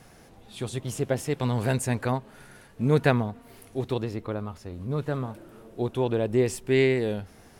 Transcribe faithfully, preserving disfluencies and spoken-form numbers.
sur ce qui s'est passé pendant vingt-cinq ans, notamment autour des écoles à Marseille, notamment autour de la D S P euh,